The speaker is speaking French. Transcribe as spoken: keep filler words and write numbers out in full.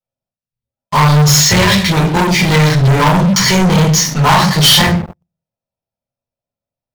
Un cercle oculaire blanc très net marque chaque